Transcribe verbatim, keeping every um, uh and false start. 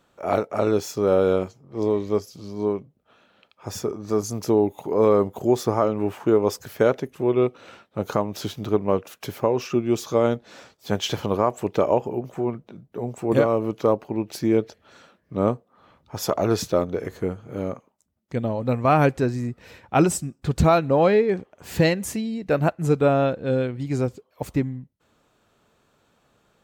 alles, äh, so, das, so, hast, das sind so äh, große Hallen, wo früher was gefertigt wurde. Dann kamen zwischendrin mal T V-Studios rein. Stefan Raab wird da auch irgendwo, irgendwo ja. da, wird da produziert. Ne? Hast du alles da in der Ecke, ja. Genau, und dann war halt die, alles total neu, fancy. Dann hatten sie da, äh, wie gesagt, auf dem